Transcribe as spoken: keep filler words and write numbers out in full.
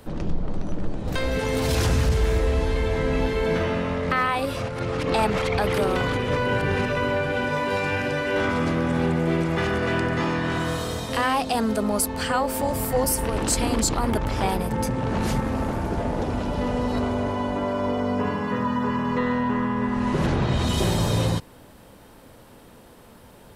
I am a girl. I am the most powerful force for change on the planet.